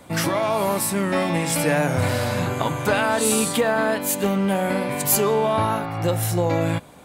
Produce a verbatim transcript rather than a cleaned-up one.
Cross the room is down. Oh, but he gets the nerve to walk the floor.